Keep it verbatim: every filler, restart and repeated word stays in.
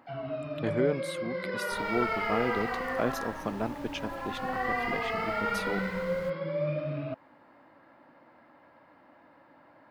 Der Höhenzug ist sowohl bewaldet als auch von landwirtschaftlichen Ackerflächen überzogen.